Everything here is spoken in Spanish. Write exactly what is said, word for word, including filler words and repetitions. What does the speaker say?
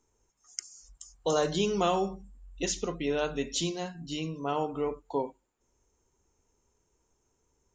La Jing Mao es propiedad de China Jing Mao Group Co.